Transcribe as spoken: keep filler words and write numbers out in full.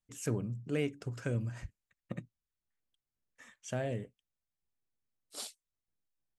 ศูนย์เลขทุกเทอมใช่